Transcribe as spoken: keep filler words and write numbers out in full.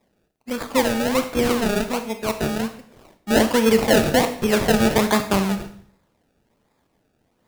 Los juveniles tienen los ojos de plátano blanco grisáceo y los ojos son castaños.